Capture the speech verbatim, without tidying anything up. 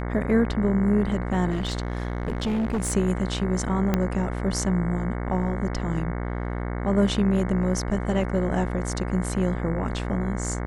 Her irritable mood had vanished, but Jane could see that she was on the lookout for someone all the time, although she made the most pathetic little efforts to conceal her watchfulness.